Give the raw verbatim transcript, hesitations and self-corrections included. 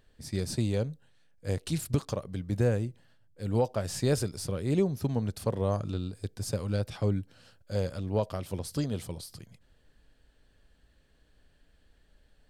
سياسيا كيف بقرأ بالبداية الواقع السياسي الإسرائيلي، ومن ثم بنتفرع للتساؤلات حول الواقع الفلسطيني الفلسطيني.